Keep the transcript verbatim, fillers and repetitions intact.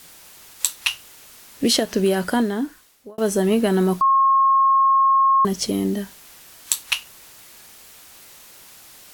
bishatu byakana wabaza migana makumyabiri na cyenda